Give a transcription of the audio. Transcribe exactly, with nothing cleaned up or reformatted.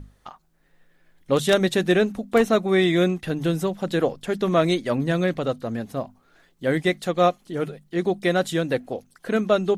러시아 매체들은 폭발 사고에 이은 변전소 화재로 철도망이 영향을 받았다면서 열객처가 일곱 개나 지연됐고 크림반도